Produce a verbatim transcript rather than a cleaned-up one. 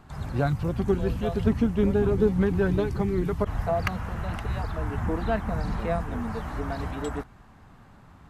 Yani protokol resmiyete döküldüğünde herhalde medyayla, kamuoyuyla... Sağdan soldan şey yapmayınca, soru derken hani şey anlamında bizim hani birebir...